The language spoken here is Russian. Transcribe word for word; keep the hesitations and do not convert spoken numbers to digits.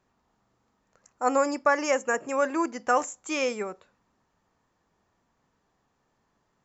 оно не полезно от него люди толстеют